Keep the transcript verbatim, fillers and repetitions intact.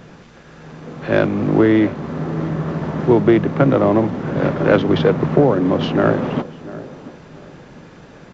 and we will be dependent on them, as we said before, in most scenarios.